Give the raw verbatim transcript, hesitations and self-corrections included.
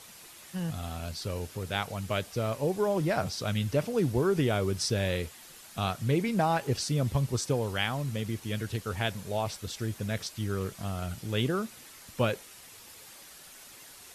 Hmm. Uh, so for that one, but uh, overall, yes. I mean, definitely worthy, I would say. Uh, maybe not if C M Punk was still around. Maybe if The Undertaker hadn't lost the streak the next year uh, later. But